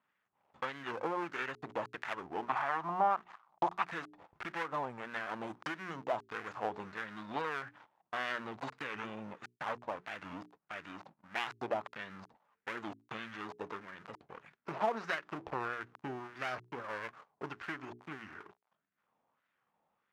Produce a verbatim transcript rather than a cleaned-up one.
in the early data suggested probably will be higher than that, just because people are going in there and they didn't invest their withholding during the year, and they're just getting sideswiped by these by these mass deductions or these changes that they weren't anticipating. And how does that compare to last year or, or the previous two years?